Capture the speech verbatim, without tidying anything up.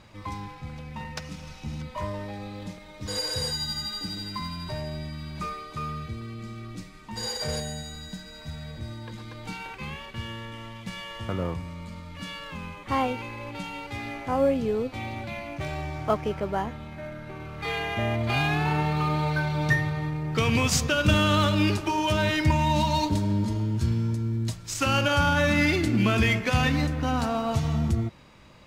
Hello. Hi. How are you? Okay ka ba? Kamusta ng buhay mo? Sana'y maligaya ka.